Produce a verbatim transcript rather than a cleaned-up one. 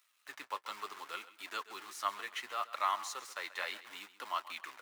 രണ്ടായിരത്തി പത്തൊൻപത് മുതൽ ഇത് ഒരു സംരക്ഷിത റാംസർ സൈറ്റായി നിയുക്തമാക്കിയിട്ടുണ്ട്.